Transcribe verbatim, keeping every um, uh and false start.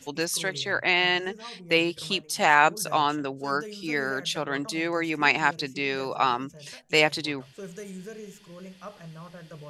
school district you're in, they keep tabs on the work your children do, or you might have to do, um, they have to do